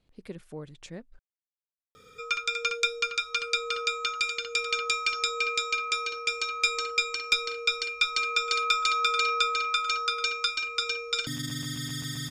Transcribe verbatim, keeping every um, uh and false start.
He could afford a trip.